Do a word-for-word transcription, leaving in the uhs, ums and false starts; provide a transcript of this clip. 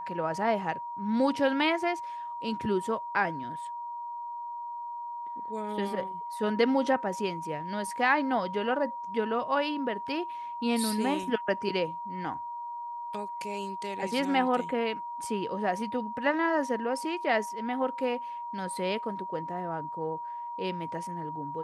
que lo vas a dejar muchos meses, incluso años. Entonces, Wow. son de mucha paciencia. No es que, ay, no, yo lo, re- yo lo hoy invertí y en un mes Sí, lo retiré. No. ok, Así es mejor interesante. que, sí, o sea, si tú planeas hacerlo así, ya es mejor que, no sé, con tu cuenta de banco eh, metas en algún